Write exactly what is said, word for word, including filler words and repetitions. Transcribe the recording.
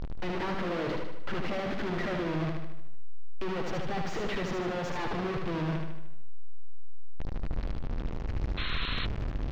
An alkaloid, prepared from codeine. In its effects it resembles apomorphine.